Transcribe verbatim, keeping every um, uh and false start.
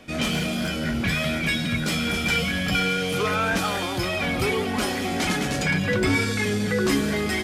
Fly on, little wings.